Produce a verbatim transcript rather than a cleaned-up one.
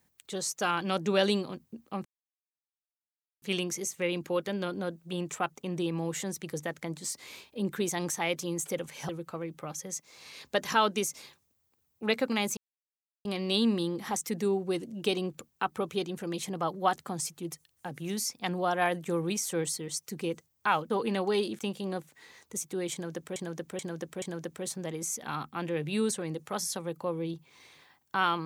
just uh, not dwelling on, on feelings is very important, not, not being trapped in the emotions, because that can just increase anxiety instead of help the recovery process. But how this recognizing and naming has to do with getting appropriate information about what constitutes abuse and what are your resources to get out. So in a way, if thinking of the situation of the person, of the person, of the person, of the person that is uh, under abuse or in the process of recovery, um,